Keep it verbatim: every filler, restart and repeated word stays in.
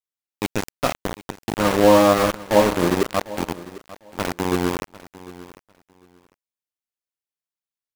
bahwa